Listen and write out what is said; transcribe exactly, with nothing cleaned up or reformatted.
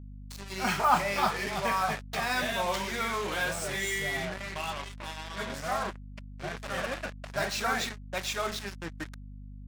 K B Y M O U S E. That shows you. That shows you the